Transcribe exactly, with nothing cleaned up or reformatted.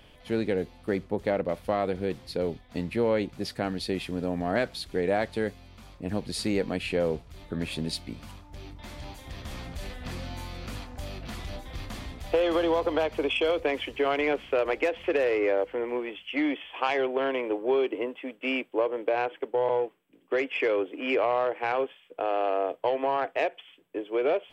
He's really got a great book out about fatherhood. So enjoy this conversation with Omar Epps, great actor, and hope to see you at my show, Permission to Speak. Hey, everybody, welcome back to the show. Thanks for joining us. Uh, my guest today uh, from the movies Juice, Higher Learning, The Wood, In Too Deep, Love and Basketball, great shows, E R, House. Uh, Omar Epps is with us.